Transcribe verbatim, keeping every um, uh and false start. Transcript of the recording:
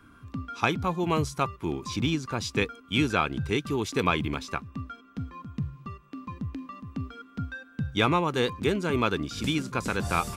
ハイパフォーマンスタップをシリーズ化してユーザーに提供してまいりました。ヤマワで現在までにシリーズ化された